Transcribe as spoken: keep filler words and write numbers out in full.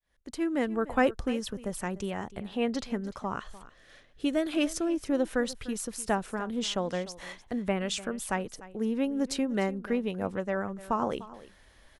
The two men were quite pleased with this idea and handed him the cloth. He then hastily threw the first piece of stuff round his shoulders and vanished from sight, leaving the two men grieving over their own folly.